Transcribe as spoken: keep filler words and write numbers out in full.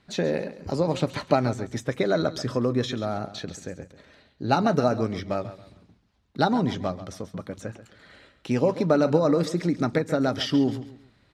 שעזוב עכשיו את הפן הזה, תסתכל על הפסיכולוגיה של, ה... של הסרט. למה דרגו נשבר? למה הוא נשבר בסוף בקצה? כי רוקי בלבוע לא הפסיק להתנפץ עליו שוב